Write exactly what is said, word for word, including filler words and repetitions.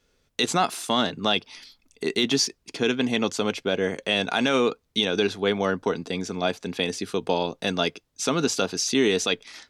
it's not fun. Like it, it just could have been handled so much better. And I know, you know, there's way more important things in life than fantasy football. And like some of the stuff is serious. Like